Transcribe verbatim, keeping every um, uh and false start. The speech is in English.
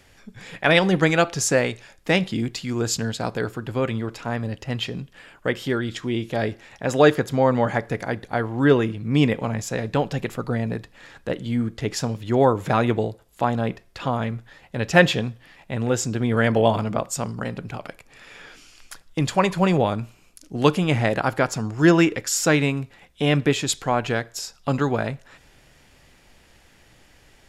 And I only bring it up to say thank you to you listeners out there for devoting your time and attention right here each week. I, as life gets more and more hectic, I, I really mean it when I say I don't take it for granted that you take some of your valuable, finite time and attention and listen to me ramble on about some random topic. In twenty twenty-one, looking ahead, I've got some really exciting, ambitious projects underway.